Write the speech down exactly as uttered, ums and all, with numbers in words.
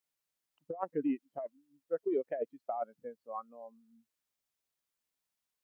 Però anche lì, cioè, per cui ok, ci sta, nel senso, hanno,